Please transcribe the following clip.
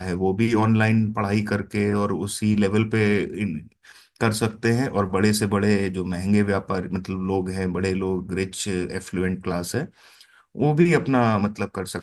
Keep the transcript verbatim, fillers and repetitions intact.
है वो भी ऑनलाइन पढ़ाई करके और उसी लेवल पे इन कर सकते हैं। और बड़े से बड़े जो महंगे व्यापार मतलब लोग हैं, बड़े लोग, रिच एफ्लुएंट क्लास है, वो भी अपना मतलब कर सकते